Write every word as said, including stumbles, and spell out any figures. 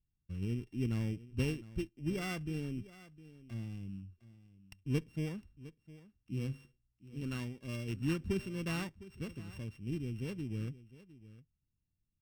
You know, they, we are being um, looked for. Look for. Yes. You know, uh, if you're pushing it out, especially social media is everywhere.